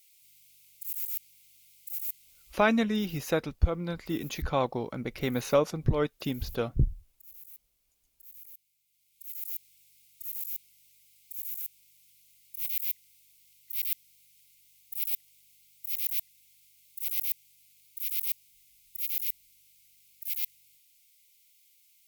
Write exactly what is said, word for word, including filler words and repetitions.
Finally, he settled permanently in Chicago and became a self-employed teamster.